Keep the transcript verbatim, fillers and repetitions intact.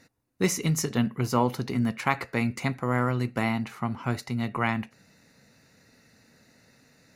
This incident resulted in the track being temporarily banned from hosting a Grand